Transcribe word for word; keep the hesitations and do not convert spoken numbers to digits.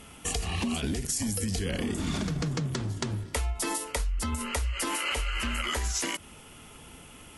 Alexis D J.